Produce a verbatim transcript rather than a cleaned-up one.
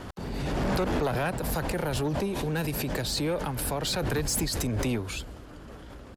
Tot plegat fa que resulti una edificació amb força trets distintius.